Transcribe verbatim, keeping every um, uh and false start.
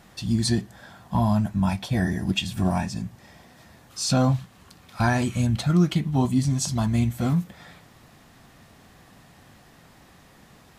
to use it on my carrier, which is Verizon. So I am totally capable of using this as my main phone.